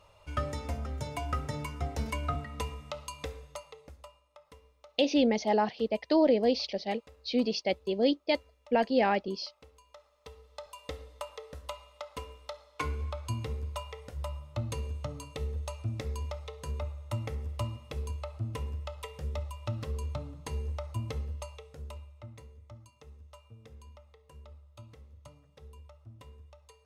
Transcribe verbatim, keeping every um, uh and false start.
Esimesel arhitektuurivõistlusel süüdistati võitjat plagiaadis.